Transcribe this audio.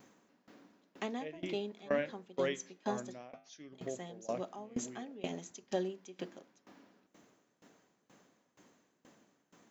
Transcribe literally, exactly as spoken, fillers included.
I never any gained any confidence because the exams were always unrealistically difficult.